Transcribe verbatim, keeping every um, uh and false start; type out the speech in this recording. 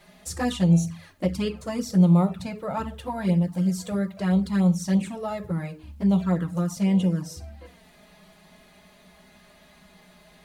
discussions that take place in the Mark Taper Auditorium at the historic downtown Central Library in the heart of Los Angeles.